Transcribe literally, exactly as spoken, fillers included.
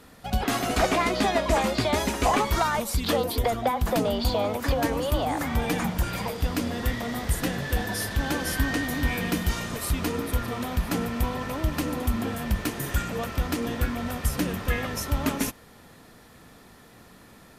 Attention, attention, all flights change the destination to Armenia.